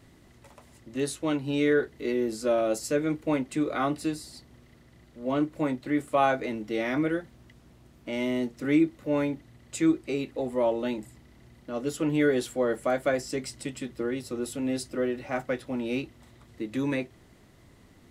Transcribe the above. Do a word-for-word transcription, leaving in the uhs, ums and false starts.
This one here is uh, seven point two ounces, one point three five in diameter, and three point two eight overall length. Now this one here is for a five five six two two three, so this one is threaded half by twenty-eight. They do make